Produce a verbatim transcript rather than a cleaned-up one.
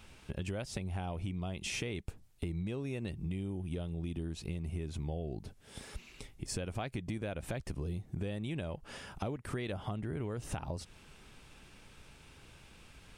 addressing how he might shape a million new young leaders in his mold. He said, if I could do that effectively, then, you know, I would create a hundred or a thousand